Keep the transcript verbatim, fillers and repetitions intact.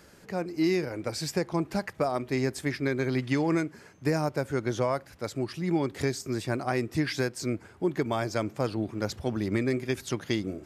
Ehren, das ist der Kontaktbeamte hier zwischen den Religionen. Der hat dafür gesorgt, dass Muslime und Christen sich an einen Tisch setzen und gemeinsam versuchen, das Problem in den Griff zu kriegen.